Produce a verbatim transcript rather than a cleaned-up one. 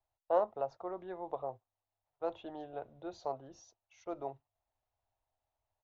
un place Colombier Vaubrun, vingt-huit mille deux cent dix Chaudon